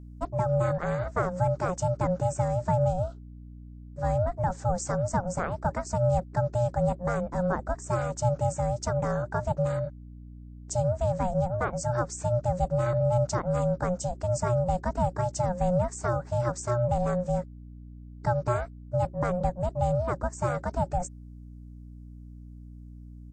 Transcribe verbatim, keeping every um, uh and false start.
Đông Nam Á và vươn cả trên tầm thế giới với Mỹ. Với mức độ phủ sóng rộng rãi của các doanh nghiệp công ty của Nhật Bản ở mọi quốc gia trên thế giới, trong đó có Việt Nam. Chính vì vậy những bạn du học sinh từ Việt Nam nên chọn ngành quản trị kinh doanh để có thể quay trở về nước sau khi học xong để làm việc, công tác. Nhật Bản được biết đến là quốc gia có thể tự